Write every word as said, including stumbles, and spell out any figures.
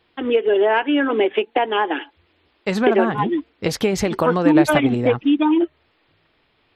A mi horario no me afecta nada. Es verdad, ¿eh? Es que es el colmo de la estabilidad.